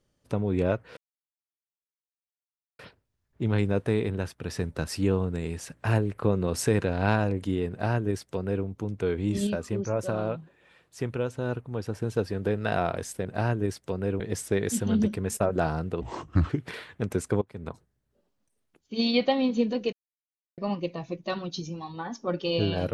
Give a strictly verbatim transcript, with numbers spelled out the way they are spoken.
tartamudear. Imagínate en las presentaciones, al conocer a alguien, al exponer un punto de Y vista, siempre vas a dar, justo, siempre vas a dar como esa sensación de nada, este, al exponer un- este, este man de que me está hablando. Entonces como que no. sí, yo también siento que como que te afecta muchísimo más porque Claro.